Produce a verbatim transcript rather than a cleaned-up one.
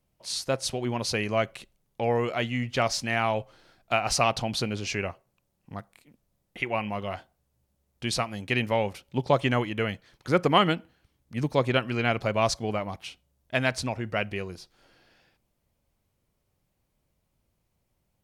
That's what we want to see. Like, or are you just now uh, Asar Thompson as a shooter? Like, hit one, my guy. Do something. Get involved. Look like you know what you're doing. Because at the moment, you look like you don't really know how to play basketball that much. And that's not who Brad Beal is.